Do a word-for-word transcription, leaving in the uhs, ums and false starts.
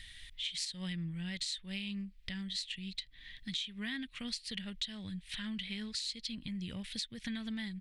She saw him ride swaying down the street, and she ran across to the hotel and found Hale sitting in the office with another man.